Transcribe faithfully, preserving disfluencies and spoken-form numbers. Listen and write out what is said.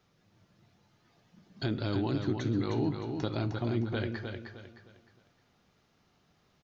And I want you to know that I'm coming back.